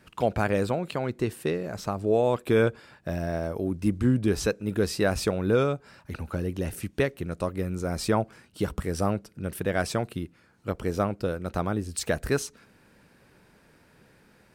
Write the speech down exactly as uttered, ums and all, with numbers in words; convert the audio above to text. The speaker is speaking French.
comparaisons qui ont été faites, à savoir que euh, au début de cette négociation-là, avec nos collègues de la F U P E C, qui est notre organisation qui représente, notre fédération qui représente euh, notamment les éducatrices,